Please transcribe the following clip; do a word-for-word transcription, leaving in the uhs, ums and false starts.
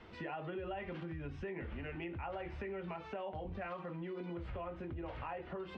See, I really like him because he's a singer, you know what I mean? I like singers myself, hometown from Newton, Wisconsin. You know, I personally